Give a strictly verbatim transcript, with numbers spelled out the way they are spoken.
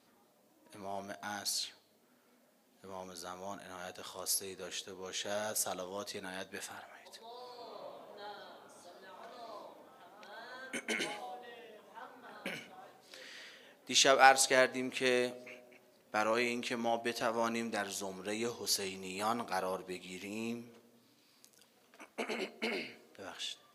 امام عصر امام زمان عنایت خاصه‌ای داشته باشد صلواتی عنایت بفرمایید. دیشب عرض کردیم که برای اینکه ما بتوانیم در زمره حسینیان قرار بگیریم ببخشید